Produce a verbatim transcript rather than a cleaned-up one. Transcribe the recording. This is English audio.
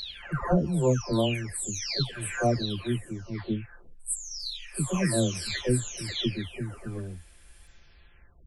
The curtain walked along with some pictures hiding the greasy thinking. She didn't know the face and figure seemed to move.